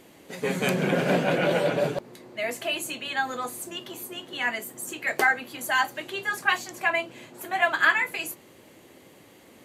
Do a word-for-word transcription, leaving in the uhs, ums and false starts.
There's Casey being a little sneaky sneaky on his secret barbecue sauce, but keep those questions coming. Submit them on our Facebook.